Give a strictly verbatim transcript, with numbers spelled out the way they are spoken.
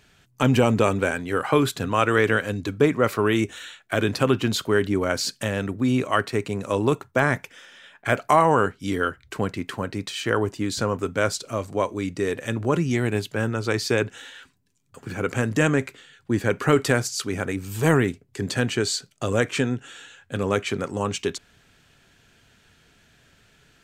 I'm John Donvan, your host and moderator and debate referee at Intelligence Squared U S, and we are taking a look back at our year twenty twenty to share with you some of the best of what we did. And what a year it has been. As I said, we've had a pandemic, we've had protests, we had a very contentious election, an election that launched its